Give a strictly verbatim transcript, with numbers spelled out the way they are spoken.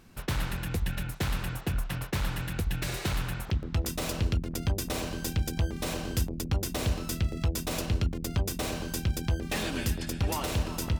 Element one.